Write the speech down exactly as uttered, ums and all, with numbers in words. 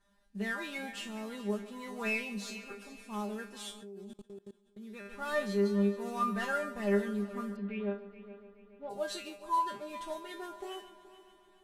There you, Charlie, working your way in secret from Father at the school. And you get prizes, and you go on better and better, and you come to be a... What was it you called it when you told me about that?